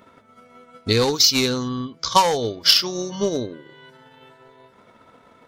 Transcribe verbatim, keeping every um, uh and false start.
流星透书目。